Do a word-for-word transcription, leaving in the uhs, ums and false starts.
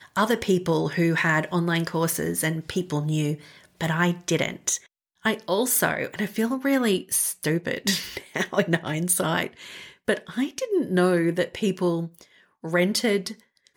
other people who had online courses and people knew, but I didn't. I also, and I feel really stupid now in hindsight, but I didn't know that people rented